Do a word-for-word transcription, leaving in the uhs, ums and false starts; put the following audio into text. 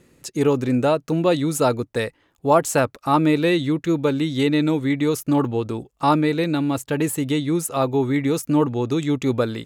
ಇರೋದ್ರಿಂದ ತುಂಬ ಯೂಸ್ ಆಗುತ್ತೆ ವಾಟ್ಸ್ಆ್ಯಪ್ ಆಮೇಲೆ ಯೂಟ್ಯೂಬಲ್ಲಿ ಏನೇನೋ ವೀಡಿಯೋಸ್ ನೋಡ್ಬೋದು ಆಮೇಲೆ ನಮ್ಮ ಸ್ಟಡೀಸಿಗೆ ಯೂಸ್ ಆಗೋ ವೀಡಿಯೋಸ್ ನೋಡ್ಬೋದು ಯೂಟ್ಯೂಬಲ್ಲಿ.